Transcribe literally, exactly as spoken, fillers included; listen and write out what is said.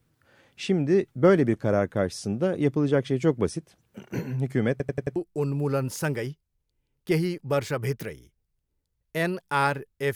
Şimdi böyle bir karar karşısında yapılacak şey çok basit. Hükümet उन्मूलनसँगै केही वर्षभित्रै N R F